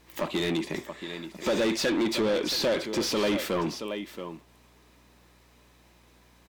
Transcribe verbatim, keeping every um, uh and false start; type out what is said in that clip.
fucking anything. Fucking anything. But they sent me to a Cirque du Soleil film.